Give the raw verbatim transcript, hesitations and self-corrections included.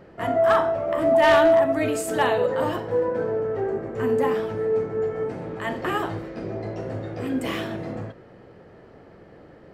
And up and down and really slow. Up and down. And up and down.